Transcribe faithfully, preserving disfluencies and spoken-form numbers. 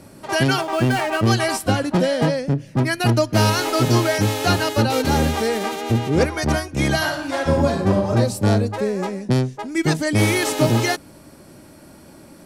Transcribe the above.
De no volver a molestarte, ni andar tocando tu ventana para hablarte. Duerme tranquila, ya no vuelvo a molestarte. Vive feliz con quien